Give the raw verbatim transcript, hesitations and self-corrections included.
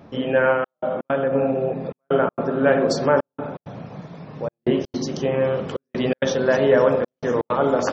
na malaminmu Malam Abdullahi Usman wanda yake cikin uzuri na rashin lahiya wanda ke roƙon Allah